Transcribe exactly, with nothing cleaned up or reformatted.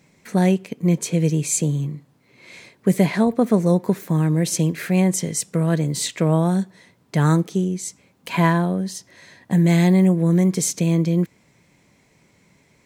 like nativity scene. With the help of a local farmer, Saint Francis brought in straw, donkeys, cows, a man and a woman to stand in.